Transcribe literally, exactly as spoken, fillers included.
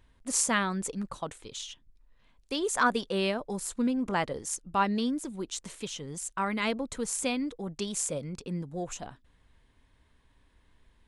The sounds in codfish. These are the air or swimming bladders by means of which the fishes are enabled to ascend or descend in the water.